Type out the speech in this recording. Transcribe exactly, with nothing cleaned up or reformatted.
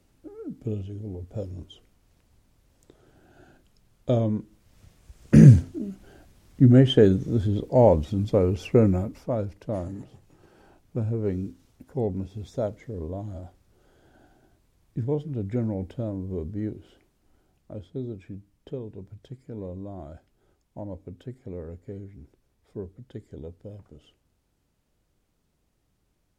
political repellence. Um, you may say that this is odd, since I was thrown out five times for having called Missus Thatcher a liar. It wasn't a general term of abuse. I said that she told a particular lie on a particular occasion for a particular purpose.